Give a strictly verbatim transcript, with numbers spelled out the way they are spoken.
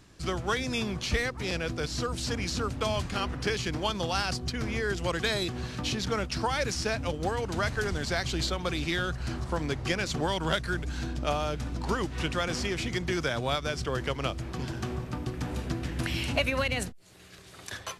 The reigning champion at the Surf City Surf Dog competition, won the last two years. Well, today she's going to try to set a world record, and there's actually somebody here from the Guinness World Record uh, group to try to see if she can do that. We'll have that story coming up. If you witness